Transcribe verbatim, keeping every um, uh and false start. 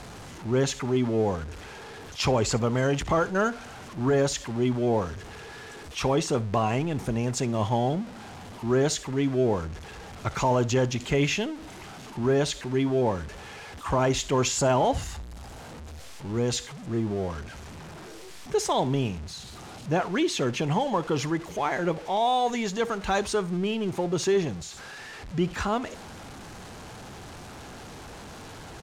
risk reward. Choice of a marriage partner, risk reward. Choice of buying and financing a home, risk reward. A college education, risk reward. Christ or self, risk reward. This all means that research and homework is required of all these different types of meaningful decisions. Become